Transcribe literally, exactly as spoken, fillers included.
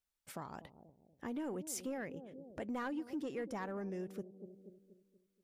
fraud. I know, it's scary, but now you can get your data removed with